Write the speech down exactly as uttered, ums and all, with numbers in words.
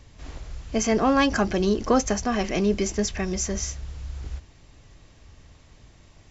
As an online company Ghost does not have any business premises